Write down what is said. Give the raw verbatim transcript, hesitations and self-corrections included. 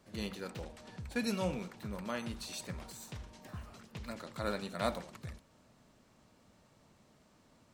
現役だと。それで飲むっていうのを毎日してます。なんか体にいいかなと思って。